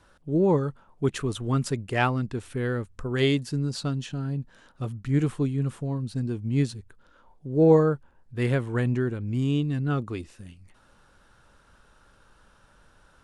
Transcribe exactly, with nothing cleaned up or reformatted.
War, which was once a gallant affair of parades in the sunshine, of beautiful uniforms, and of music, war they have rendered a mean and ugly thing.